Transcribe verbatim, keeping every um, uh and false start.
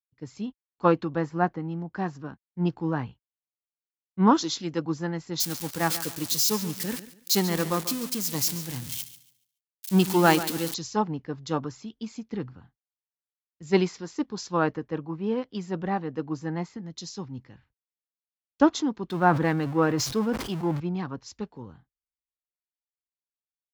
си, който бе златен и му казва: Николай, можеш ли да го занесеш на поправка при часовника, че не работи от известно време? Николай туря часовника в джоба си и си тръгва. Залисва се по своята търговия и забравя да го занесе на часовника. Точно по това време го арестуват и го обвиняват в спекула.